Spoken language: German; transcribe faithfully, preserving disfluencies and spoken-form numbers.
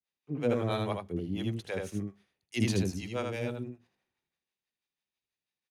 wenn man dann einfach bei jedem Treffen intensiver werden